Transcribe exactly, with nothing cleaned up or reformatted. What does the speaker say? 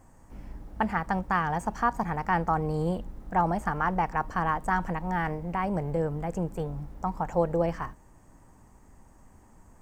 ปัญหาต่างๆและสภาพสถานการณ์ตอนนี้เราไม่สามารถแบกรับภาระจ้างพนักงานได้เหมือนเดิมได้จริงๆต้องขอโทษด้วยค่ะ